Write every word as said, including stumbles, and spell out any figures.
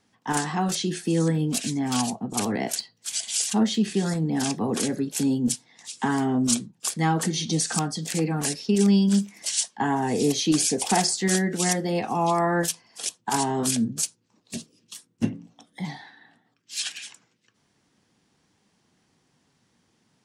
Uh, how is she feeling now about it? How is she feeling now about everything? Um, now, could she just concentrate on her healing? Uh, is she sequestered where they are? Um,